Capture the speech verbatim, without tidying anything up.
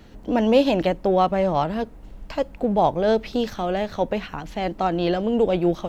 มันไม่เห็นแก่ตัวไปหรอถ้าถ้ากูบอกเลิกพี่เขาแล้วเขาไปหาแฟนตอนนี้แล้วมึงดูอายุเขา